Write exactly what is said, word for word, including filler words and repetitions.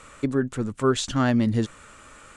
favored for the first time in his